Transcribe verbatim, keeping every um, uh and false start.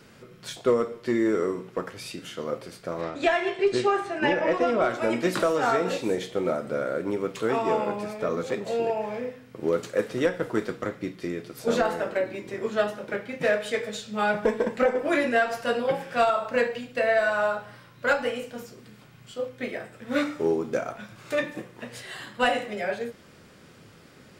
Что ты покрасившила, ты стала... Я не причесанная. Ты... Это не важно, ты стала женщиной, что надо. Не вот то и дело, ты стала женщиной. Ой. Вот, это я какой-то пропитый этот самый... Ужасно пропитый, ужасно пропитый, вообще кошмар. Прокуренная обстановка, пропитая... Правда, есть посуда. Что приятно. О, да. Хватит меня уже.